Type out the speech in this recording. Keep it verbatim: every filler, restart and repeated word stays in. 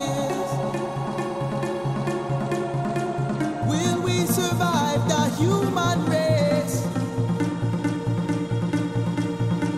Will we survive the human race?